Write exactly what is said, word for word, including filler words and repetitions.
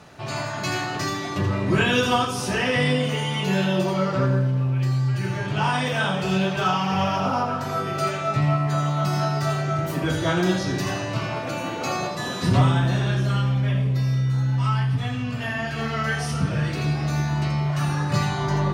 Without saying a word, you can light up the dark. Je blijft kleine mensen. Try as I may, I can never explain.